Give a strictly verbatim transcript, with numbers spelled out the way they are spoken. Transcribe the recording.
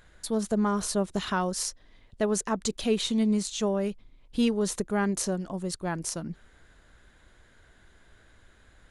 was the master of the house. There was abdication in his joy. He was the grandson of his grandson.